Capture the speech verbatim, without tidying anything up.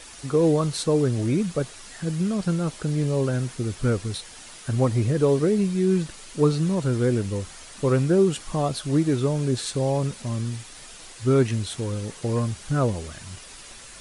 go on sowing wheat, but had not enough communal land for the purpose, and what he had already used was not available, for in those parts wheat is only sown on virgin soil or on fallow land.